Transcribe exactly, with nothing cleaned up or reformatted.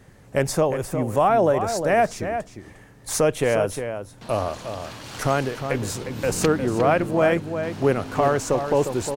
And so and if so you if violate, you violate a statute, a statute such as, such as uh, uh, trying to trying ex- assert your right-of-way when a car is so close to